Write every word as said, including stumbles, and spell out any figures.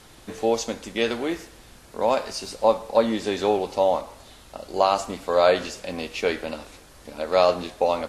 Enforcement together with, right? It's just I, I use these all the time. It lasts me for ages and they're cheap enough, you know, rather than just buying a